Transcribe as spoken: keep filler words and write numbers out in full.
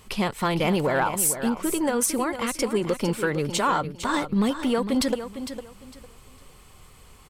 Can't find Can't anywhere find else, anywhere including else. those who aren't actively looking for a new job, but might be open to the...